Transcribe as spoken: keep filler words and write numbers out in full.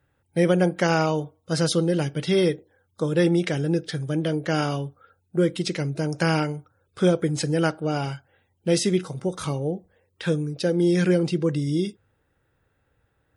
ในวันดังกล่าวประชาชนในหลายประเทศก็ได้มีการระลึกถึงวันดังกล่าวด้วยกิจกรรมต่างๆเพื่อเป็นสัญลักษณ์ว่าในชีวิตของพวกเขาถึงจะมีเรื่องที่บ่ดี